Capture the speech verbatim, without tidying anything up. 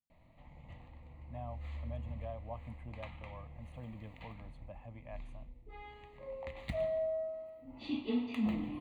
Now, imagine a guy walking through that door and starting to give orders with a heavy accent.